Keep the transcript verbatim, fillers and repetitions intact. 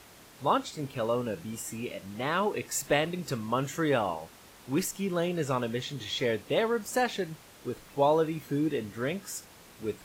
Launched in Kelowna, B C, and now expanding to Montreal, Whiskey Lane is on a mission to share their obsession with quality food and drinks with